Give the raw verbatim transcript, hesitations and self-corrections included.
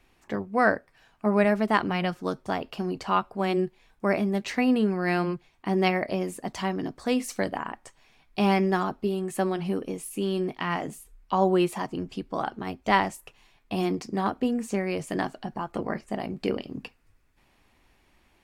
after work or whatever that might have looked like? Can we talk when we're in the training room and there is a time and a place for that, and not being someone who is seen as always having people at my desk and not being serious enough about the work that I'm doing?